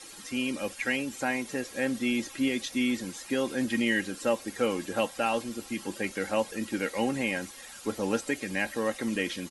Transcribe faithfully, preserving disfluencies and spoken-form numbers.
team of trained scientists, M Ds, P H Ds, and skilled engineers at Self Decode to help thousands of people take their health into their own hands with holistic and natural recommendations.